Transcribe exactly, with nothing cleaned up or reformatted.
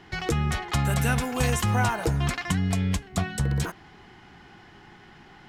The devil wears Prada.